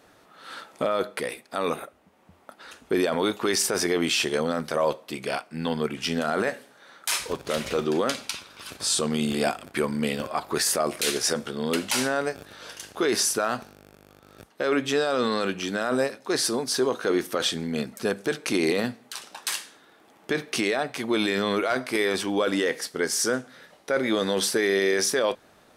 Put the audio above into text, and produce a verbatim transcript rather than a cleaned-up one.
Ok, allora vediamo che questa si capisce che è un'altra ottica non originale, ottantadue, somiglia più o meno a quest'altra che è sempre non originale. Questa è originale o non originale? Questo non si può capire facilmente, perché perché anche quelle non, anche su AliExpress ti arrivano queste ottiche